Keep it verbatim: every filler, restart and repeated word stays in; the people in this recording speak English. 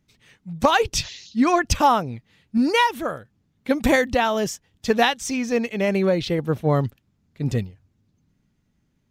Bite your tongue. Never compared Dallas to that season in any way, shape, or form. Continue.